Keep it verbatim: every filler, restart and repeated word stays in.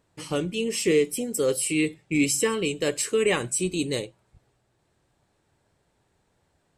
横滨市金泽区与相邻的车辆基地内。